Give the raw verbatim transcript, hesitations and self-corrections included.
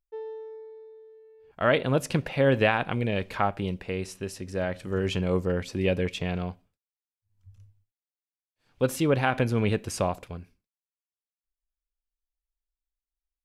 All right, and let's compare that. I'm going to copy and paste this exact version over to the other channel. Let's see what happens when we hit the soft one.